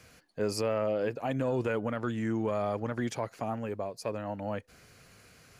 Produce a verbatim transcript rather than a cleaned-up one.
Is uh, I know that whenever you uh, whenever you talk fondly about Southern Illinois,